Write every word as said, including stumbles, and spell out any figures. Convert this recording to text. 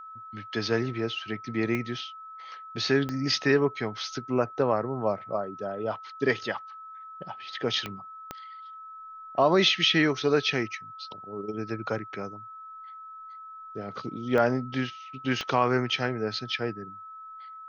Müptezel bir ya, sürekli bir yere gidiyorsun. Mesela listeye bakıyorum. Fıstıklı latte var mı? Var. Hayda yap. Direkt yap. Ya hiç kaçırma. Ama hiçbir şey yoksa da çay içiyorum mesela. O öyle de bir garip bir adam. Ya, yani düz düz kahve mi çay mı dersen çay derim.